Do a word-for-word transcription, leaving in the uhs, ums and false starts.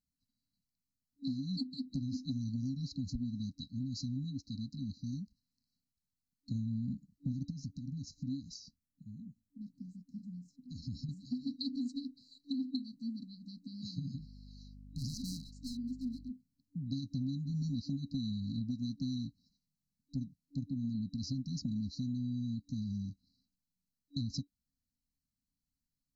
Ah, pero la verdad les consumo grata. Bueno, o sea, a mí me gustaría trabajar con puertas de carnes frías. ¿No? Puertas de carnes frías. Ve, también yo me imagino que el bigote, por, por como me lo presentas, me imagino que el